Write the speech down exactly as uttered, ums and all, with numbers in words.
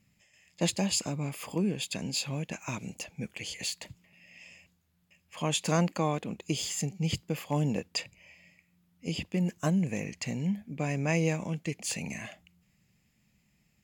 dass das aber frühestens heute Abend möglich ist. Frau Strandgaard und ich sind nicht befreundet. Ich bin Anwältin bei Meyer und Ditzinger.